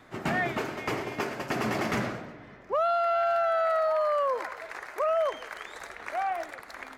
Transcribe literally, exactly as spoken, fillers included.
Hey, Woo! Woo! Hey.